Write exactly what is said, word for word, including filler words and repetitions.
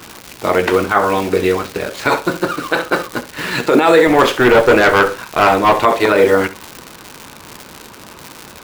Thought I'd do an hour-long video instead. So, so now that you're more screwed up than ever, um, I'll talk to you later.